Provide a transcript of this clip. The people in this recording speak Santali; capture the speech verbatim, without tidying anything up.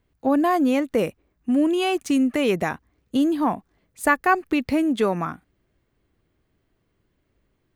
ᱚᱱᱟ ᱧᱮᱞᱛᱮ ᱢᱩᱱᱤᱭᱟᱹᱭ ᱪᱤᱱᱛᱟᱹᱭᱮᱫᱟ ᱤᱧᱦᱚᱸ ᱥᱟᱠᱟᱢ ᱯᱤᱴᱷᱟᱹᱧ ᱡᱚᱢᱟ ᱾